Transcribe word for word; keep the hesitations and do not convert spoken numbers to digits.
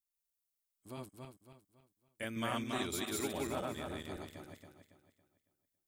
Va, va, va, va. En man blir rånad.